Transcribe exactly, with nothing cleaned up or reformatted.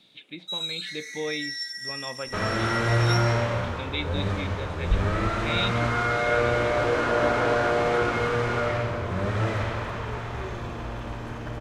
principalmente depois de uma nova edição. Então desde dois mil e dezessete